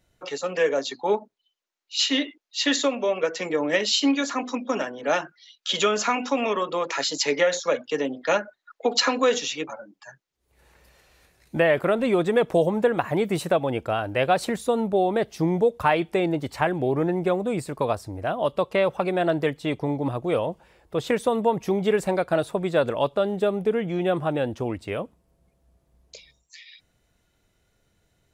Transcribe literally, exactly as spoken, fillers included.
개선돼가지고 시, 실손보험 같은 경우에 신규 상품뿐 아니라 기존 상품으로도 다시 재개할 수가 있게 되니까 꼭 참고해 주시기 바랍니다. 네, 그런데 요즘에 보험들 많이 드시다 보니까 내가 실손보험에 중복 가입돼 있는지 잘 모르는 경우도 있을 것 같습니다. 어떻게 확인하면 될지 궁금하고요. 또 실손보험 중지를 생각하는 소비자들 어떤 점들을 유념하면 좋을지요?